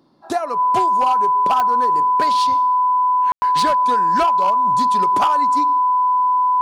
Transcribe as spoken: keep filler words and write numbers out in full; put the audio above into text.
Tu as le pouvoir de pardonner les péchés. Je te l'ordonne, dis-tu le paralytique.